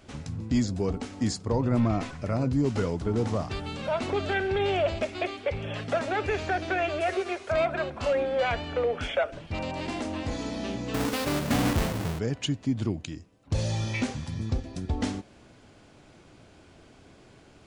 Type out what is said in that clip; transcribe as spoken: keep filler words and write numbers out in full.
Izbor iz programa Radio Beograda dva. Kako da ne? Pa znate šta, to je jedini program koji ja slušam. Večiti drugi.